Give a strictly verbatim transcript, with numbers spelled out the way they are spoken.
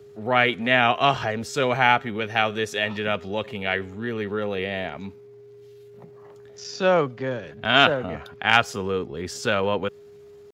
right now. Oh, I'm so happy with how this ended up looking. I really, really am. So good. Uh-huh. So good. Absolutely. So, uh, with